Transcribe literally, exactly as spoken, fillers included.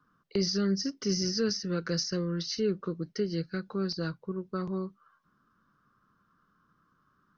Izo nzitizi zose bagasaba urukiko gutegeka ko zakurwaho.